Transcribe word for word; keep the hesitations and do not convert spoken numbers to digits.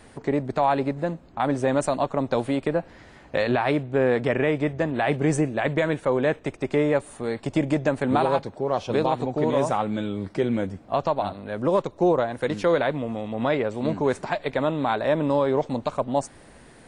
الكريت بتاعه عالي جدا، عامل زي مثلا اكرم توفيق كده، لعيب جراي جدا، لعيب ريزل، لعيب بيعمل فاولات تكتيكيه في كتير جدا في الملعب، بلغه الكوره عشان البعض ممكن يزعل من الكلمه دي. اه طبعا بلغه الكوره يعني فريد شوقي لعيب مميز، وممكن يستحق كمان مع الايام ان هو يروح منتخب مصر.